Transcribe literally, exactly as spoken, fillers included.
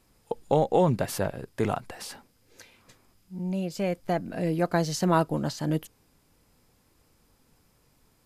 on, on tässä tilanteessa? Niin se, että jokaisessa maakunnassa nyt